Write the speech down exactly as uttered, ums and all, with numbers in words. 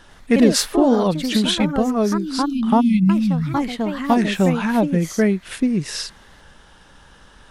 It is full of juicy bugs. I, I shall have a great feast.